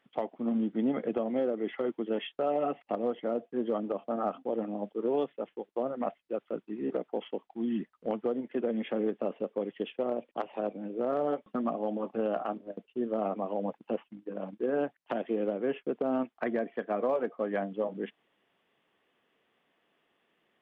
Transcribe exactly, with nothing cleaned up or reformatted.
تاکنون می‌بینیم ادامه روش‌های گذشته است، تلاش از جا انداختن اخبار نادرست و فقدان مسئولیت‌پذیری و پاسخگویی. امیدواریم که در این شرایط اسفبار کشور از هر نظر مقامات امنیتی و مقامات تصمیم گیرنده تغییر روش بدن. اگر که قرار کاری انجام بشه